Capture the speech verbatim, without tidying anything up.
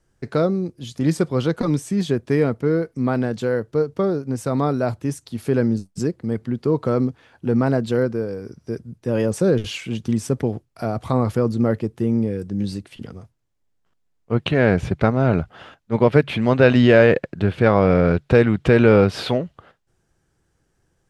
C'est comme, j'utilise ce projet comme si j'étais un peu manager, pas, pas nécessairement l'artiste qui fait la musique, mais plutôt comme le manager de, de- derrière ça. J- J'utilise ça pour apprendre à faire du marketing euh, de musique finalement. Ok, c'est pas mal. Donc en fait, tu demandes à l'I A de faire euh, tel ou tel euh, son.